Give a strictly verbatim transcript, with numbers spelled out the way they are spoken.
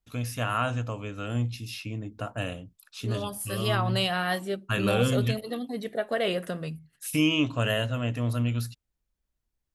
conhecer a Ásia, talvez antes, China e ta- é, China, Nossa, real, Japão, né? A Ásia. Nossa, eu tenho Tailândia. muita vontade de ir pra Coreia também. Sim, Coreia também. Tem uns amigos